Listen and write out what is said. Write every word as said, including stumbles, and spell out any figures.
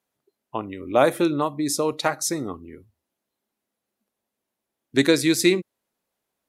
on you. Life will not be so taxing on you. Because you seem